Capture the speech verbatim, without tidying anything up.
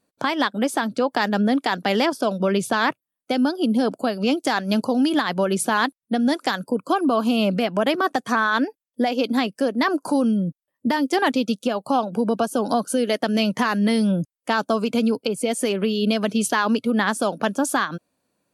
ภายหลังได้สั่งโจการดำเนินการไปแล้วสองบริษัทแต่เมืองหินเหิบแขวงเวียงจันทน์ยังคงมีหลายบริษัทดำเนินการขุดค้นบ่อแห่แบบบ่ได้มาตรฐานและเฮ็ดให้เกิดน้ำขุ่นดังเจ้าหน้าที่ที่เกี่ยวข้องผู้บ่ประสงค์ออกสื่อและตำแหน่งท่านหนึ่งกล่าวต่อวิทยุเอเชียเสรีในวันที่ยี่สิบมิถุนายนสองพันยี่สิบสาม